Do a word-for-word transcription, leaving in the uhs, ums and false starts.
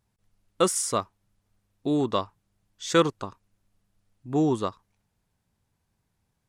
قصة، أوضة، شرطة، بوظة.